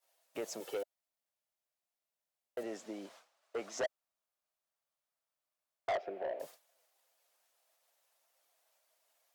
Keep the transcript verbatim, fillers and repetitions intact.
get some kids. It is the exact involved.